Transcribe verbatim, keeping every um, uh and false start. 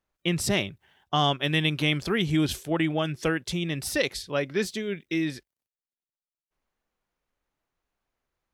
insane. Um, and then in game three, he was forty-one, thirteen, and six. Like, this dude is